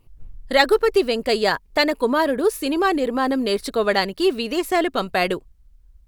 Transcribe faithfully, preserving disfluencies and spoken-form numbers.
రఘుపతి వెంకయ్య తన కుమారుడు సినిమా నిర్మాణం నేర్చుకోవడానికి విదేశాలు పంపాడు.